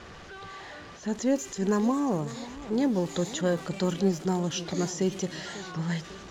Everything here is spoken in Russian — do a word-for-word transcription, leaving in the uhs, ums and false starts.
соответственно мало не был тот человек который не знала что на свете бывает